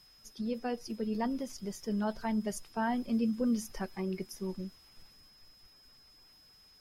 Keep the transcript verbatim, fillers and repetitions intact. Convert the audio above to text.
ist jeweils über die Landesliste Nordrhein-Westfalen in den Bundestag eingezogen.